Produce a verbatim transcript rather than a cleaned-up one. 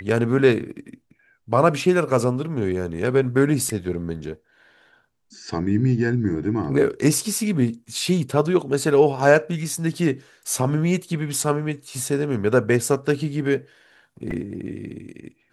Yani böyle bana bir şeyler kazandırmıyor yani. Ya ben böyle hissediyorum bence. Samimi gelmiyor değil mi abi? Ve eskisi gibi şey tadı yok. Mesela o hayat bilgisindeki samimiyet gibi bir samimiyet hissedemiyorum. Ya da Behzat'taki gibi eee,